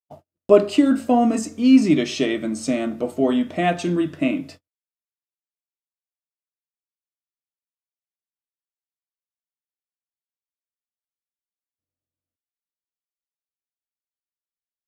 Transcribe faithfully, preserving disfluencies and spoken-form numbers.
But cured foam is easy to shave and sand before you patch and repaint.